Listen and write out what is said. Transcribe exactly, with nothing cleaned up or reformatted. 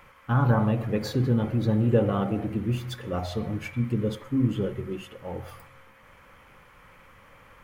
Adamek wechselte nach dieser Niederlage die Gewichtsklasse und stieg in das Cruisergewicht auf.